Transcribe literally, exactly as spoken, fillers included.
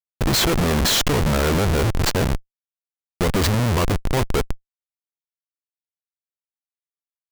"It is certainly an extraordinary letter," he said. "What does it mean by the portrait?"